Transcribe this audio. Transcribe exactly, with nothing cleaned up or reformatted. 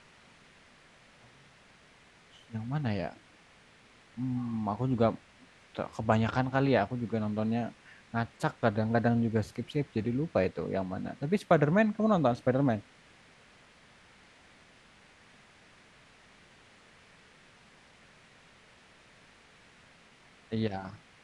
Yang mana ya? Hmm, aku juga kebanyakan kali ya. Aku juga nontonnya ngacak, kadang-kadang juga skip-skip, jadi lupa itu yang mana. Tapi Spider-Man, kamu nonton Spider-Man? Iya.